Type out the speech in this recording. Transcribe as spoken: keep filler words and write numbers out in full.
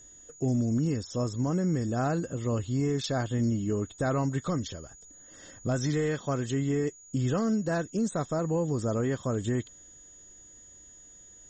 عمومی سازمان ملل راهی شهر نیویورک در آمریکا می شود. وزیر خارجه ایران در این سفر با وزرای خارجه